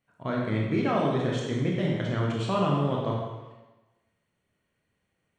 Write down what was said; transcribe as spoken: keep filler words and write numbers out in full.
Oikein virallisesti, mitenkä se on se sanamuoto?